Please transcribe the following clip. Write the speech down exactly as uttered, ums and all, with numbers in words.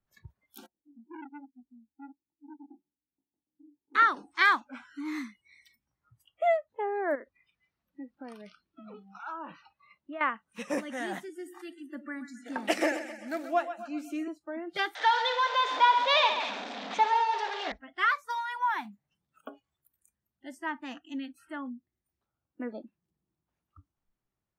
Ow! Ow! It hurt. Let's play with uh, Yeah. Like this is as thick as the branches get. No, what? Do you see this branch? That's the only one that's that thick. Except for the ones over here. But that's the only one. That's that thick. And it's still moving.